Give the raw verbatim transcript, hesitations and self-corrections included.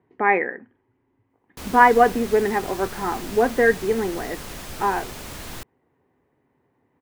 inspired by what these women have overcome, what they're dealing with. Uh,